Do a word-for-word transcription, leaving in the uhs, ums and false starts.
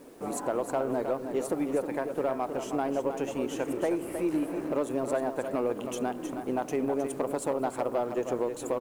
lokalnego. Jest to biblioteka, która ma też najnowocześniejsze w tej chwili rozwiązania technologiczne. Inaczej mówiąc, profesor na Harvardzie czy w Oxfordzie